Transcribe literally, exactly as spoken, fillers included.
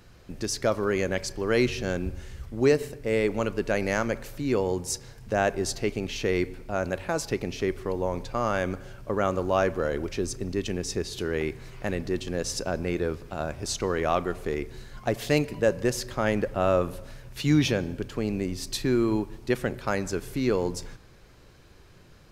discovery and exploration with a, one of the dynamic fields that is taking shape, uh, and that has taken shape for a long time around the library, which is indigenous history and indigenous uh, native uh, historiography. I think that this kind of fusion between these two different kinds of fields